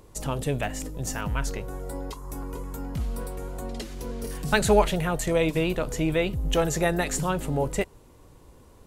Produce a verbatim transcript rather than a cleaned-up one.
It's time to invest in sound masking. Thanks for watching how to A V dot T V. Join us again next time for more tips.